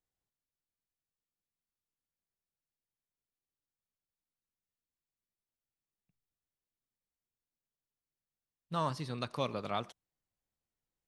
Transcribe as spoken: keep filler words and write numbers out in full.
No, sì, sono d'accordo, tra l'altro.